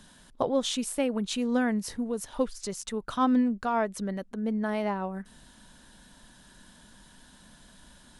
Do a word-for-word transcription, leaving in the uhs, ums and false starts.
What will she say when she learns who was hostess to a common guardsman at the midnight hour?